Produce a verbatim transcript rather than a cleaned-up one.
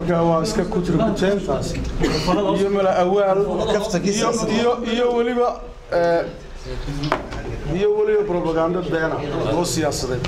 كواسك كتر كتير تاس يوم الأول يو يو ولي بقى يو ولي بروباغندا بينا هو سياسة